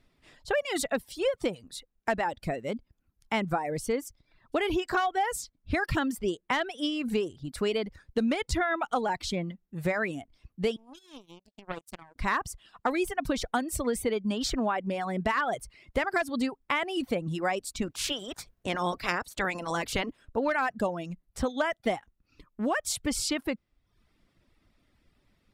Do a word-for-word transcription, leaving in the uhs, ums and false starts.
So he knows a few things about COVID and viruses. What did he call this? Here comes the M E V. He tweeted, the midterm election variant. They need, he writes in all caps, a reason to push unsolicited nationwide mail-in ballots. Democrats will do anything, he writes, to cheat, in all caps, during an election, but we're not going to let them. What specific